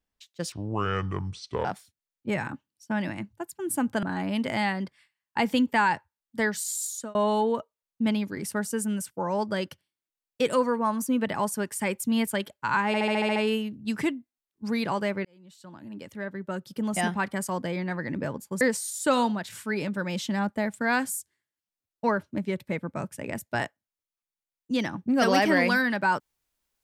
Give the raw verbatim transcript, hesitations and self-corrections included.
just random stuff. stuff. Yeah. So anyway, that's been something in mind. And I think that there's so many resources in this world. Like, it overwhelms me, but it also excites me. It's like, I, I you could read all day, every day, and you're still not going to get through every book. You can listen yeah. to podcasts all day. You're never going to be able to listen. There's so much free information out there for us. Or if you have to pay for books, I guess. But, you know, that we library. can learn about